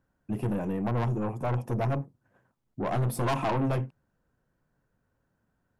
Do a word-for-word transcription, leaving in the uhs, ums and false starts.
كده يعني مرة واحدة رحت رحت دهب. وأنا بصراحة أقول لك